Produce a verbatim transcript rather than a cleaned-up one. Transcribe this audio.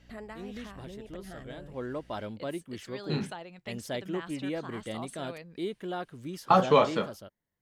English भाशेंतलो सगळ्यांत व्हडलो पारंपारीक विश्वकोश एन्सायक्लोपीडिया ब्रिटॅनिकांत एक लाख वीस हजार लेख आसात.